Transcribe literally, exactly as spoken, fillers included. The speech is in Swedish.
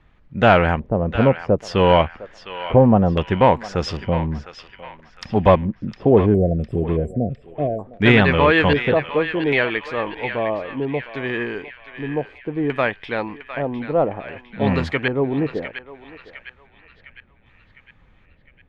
där och hämta. Men på något sätt så kommer man ändå tillbaks alltså, som, och bara får hur alla metoder som helst. Ja. Det är ändå det var ju, vi satte oss ju ner liksom och bara, nu måste vi nu måste vi ju verkligen ändra det här. Om mm. det ska bli roligt igen.